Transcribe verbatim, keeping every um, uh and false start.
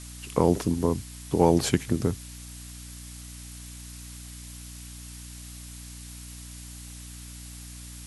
altından doğal şekilde.